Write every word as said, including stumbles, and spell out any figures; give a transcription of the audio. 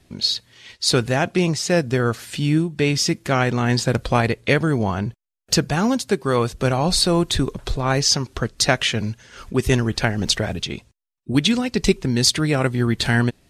So that being said, there are a few basic guidelines that apply to everyone to balance the growth, but also to apply some protection within a retirement strategy. Would you like to take the mystery out of your retirement